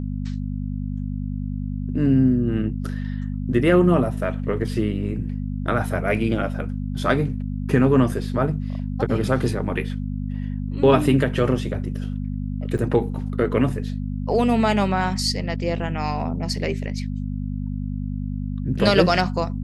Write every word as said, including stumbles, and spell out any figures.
Mm, diría uno al azar, porque si... Al azar, alguien al azar. O sea, alguien que no conoces, ¿vale? Pero que Ok. sabes que se va a morir. O a Mm, cien cachorros y gatitos, que tampoco co- conoces. un humano más en la Tierra no, no hace la diferencia. No lo Entonces... conozco.